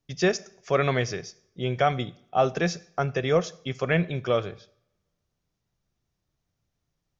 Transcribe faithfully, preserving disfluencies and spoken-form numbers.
I gest foren omeses, i en canvi altres anteriors hi foren incloses.